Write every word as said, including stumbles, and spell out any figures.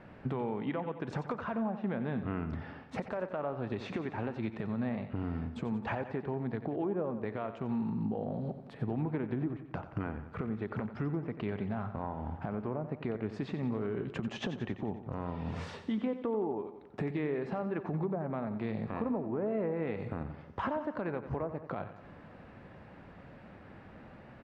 또 이런 것들을 적극 활용하시면은 음. 색깔에 따라서 이제 식욕이 달라지기 때문에 음. 좀 다이어트에 도움이 되고 오히려 내가 좀 뭐 제 몸무게를 늘리고 싶다. 네. 그럼 이제 그런 붉은색 계열이나 어. 아니면 노란색 계열을 쓰시는 걸 좀 추천드리고 어. 이게 또 되게 사람들이 궁금해할 만한 게 어. 그러면 왜 어. 파란 색깔이나 보라 색깔